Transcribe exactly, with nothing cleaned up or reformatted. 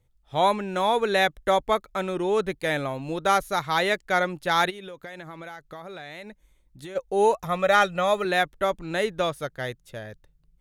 हम नव लैपटॉपक अनुरोध कयलहुँ मुदा सहायक कर्मचारी लोकनि हमरा कहलनि जे ओ हमरा नव लैपटॉप नहि दऽ सकैत छथि।